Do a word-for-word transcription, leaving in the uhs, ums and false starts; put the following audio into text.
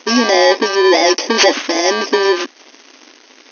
you know, who loved the friends, who